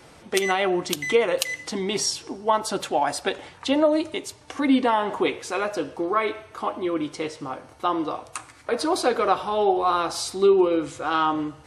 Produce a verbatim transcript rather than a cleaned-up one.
been able to get it to miss once or twice, but generally it's pretty darn quick. So that's a great continuity test mode. Thumbs up. It's also got a whole uh, slew of um,